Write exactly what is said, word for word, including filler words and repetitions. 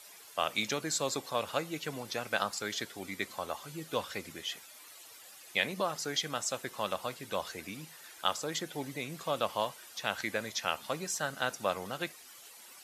و ایجاد سازوکارهایی که منجر به افزایش تولید کالاهای داخلی بشه. یعنی با افزایش مصرف کالاهای داخلی، افزایش تولید این کالاها، چرخیدن چرخهای صنعت و رونق